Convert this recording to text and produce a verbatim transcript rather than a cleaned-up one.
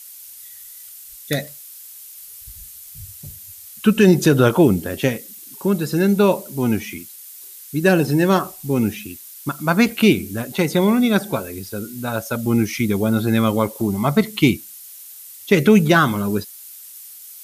Cioè, tutto è iniziato da Conte, cioè Conte se ne andò, buona uscita, Vidal se ne va, buona uscita. Ma, ma perché? Cioè, siamo l'unica squadra che sta, dà sta buona uscita quando se ne va qualcuno, ma perché? Cioè, togliamola questa